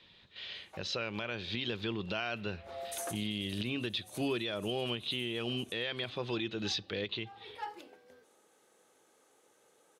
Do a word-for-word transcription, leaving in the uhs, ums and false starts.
essa maravilha veludada e linda de cor e aroma, que é, um, é a minha favorita desse pack.